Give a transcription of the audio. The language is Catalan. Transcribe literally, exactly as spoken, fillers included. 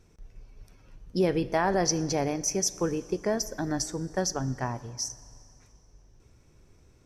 I evitar les ingerències polítiques en assumptes bancaris.